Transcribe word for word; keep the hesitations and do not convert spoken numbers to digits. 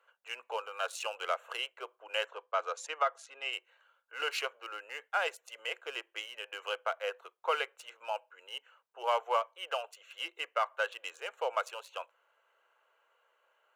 d'une condamnation de l'Afrique pour n'être pas assez vaccinée. Le chef de l'ONU a estimé que les pays ne devraient pas être collectivement punis pour avoir identifié et partagé des informations scientifiques.